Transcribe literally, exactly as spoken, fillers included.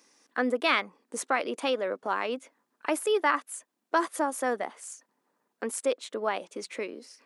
And again, the sprightly tailor replied, I see that, but I'll sew this, and stitched away at his trews.